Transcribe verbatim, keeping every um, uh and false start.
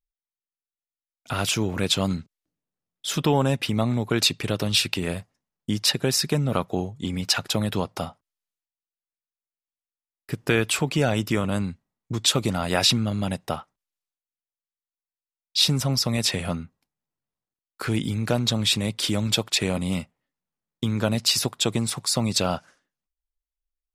아주 오래전 수도원의 비망록을 집필하던 시기에 이 책을 쓰겠노라고 이미 작정해두었다. 그때 초기 아이디어는 무척이나 야심만만했다. 신성성의 재현, 그 인간 정신의 기형적 재현이 인간의 지속적인 속성이자